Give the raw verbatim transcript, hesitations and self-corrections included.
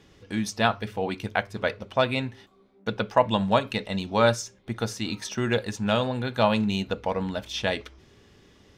oozed out before we could activate the plugin, but the problem won't get any worse because the extruder is no longer going near the bottom left shape.